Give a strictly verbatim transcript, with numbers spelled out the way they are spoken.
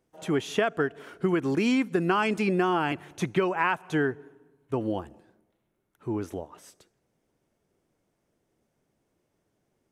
to a shepherd who would leave the ninety-nine to go after the one who was lost.